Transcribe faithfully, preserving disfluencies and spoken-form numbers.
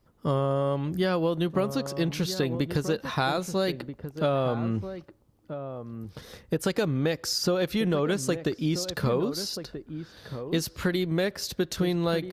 Um, yeah, well, New Brunswick's interesting um, yeah, well, because it has like, because it um, has like, um, it's like a mix. So if you notice, like, like the East so Coast, notice, like, the East Coast is pretty mixed between like